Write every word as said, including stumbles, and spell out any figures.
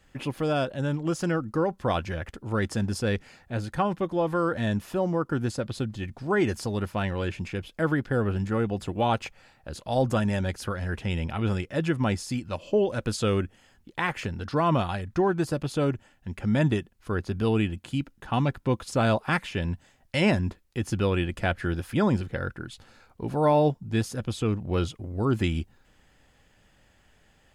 Rachel, for that. And then listener Girl Project writes in to say, as a comic book lover and film worker, this episode did great at solidifying relationships. Every pair was enjoyable to watch, as all dynamics were entertaining. I was on the edge of my seat the whole episode. The action, the drama, I adored this episode and commend it for its ability to keep comic book style action and its ability to capture the feelings of characters. Overall, this episode was worthy.